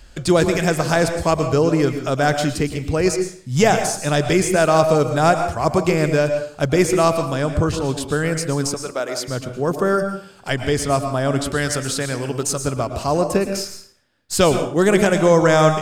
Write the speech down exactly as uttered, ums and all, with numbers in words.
Do I think it has the highest probability of, of actually taking place? Yes, and I base that off of not propaganda. I base it off of my own personal experience, knowing something about asymmetric warfare. I base it off of my own experience, understanding a little bit something about politics. So we're going to kind of go around